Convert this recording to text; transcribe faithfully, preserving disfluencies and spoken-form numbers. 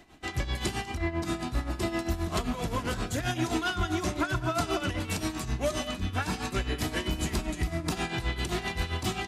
I'm gonna tell your mama and your papa, honey, what happened to you.